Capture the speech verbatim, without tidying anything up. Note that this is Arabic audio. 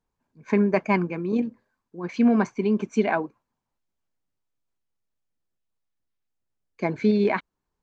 الفيلم ده كان جميل، وفيه ممثلين كتير قوي. كان فيه